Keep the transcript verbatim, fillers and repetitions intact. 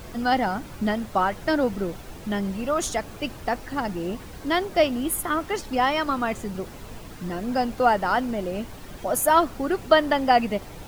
ಭಾನುವಾರ ನನ್ ಪಾರ್ಟ್ನರ್ ಒಬ್ರು ನಂಗಿರೋ ಶಕ್ತಿಗ್ ತಕ್ಕ ಹಾಗೆ ನನ್ ಕೈಲಿ ಸಾಕಷ್ಟ್ ವ್ಯಾಯಾಮ ಮಾಡ್ಸಿದ್ರು. ನಂಗಂತೂ ಅದಾದ್ಮೇಲೆ ಹೊಸ ಹುರುಪ್ ಬಂದಂಗಾಗಿದೆ.